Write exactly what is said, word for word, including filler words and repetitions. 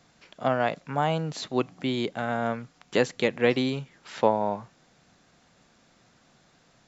Alright, mine's would be um just get ready for